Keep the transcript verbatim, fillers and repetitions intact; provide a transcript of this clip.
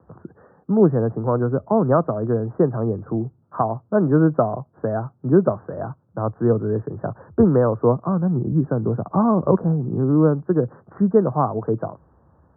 目前的情况就是，哦，你要找一个人现场演出，好，那你就是找谁啊？你就是找谁啊？然后只有这些选项，并没有说，哦，那你的预算多少？哦 ，OK， 你如果这个区间的话，我可以找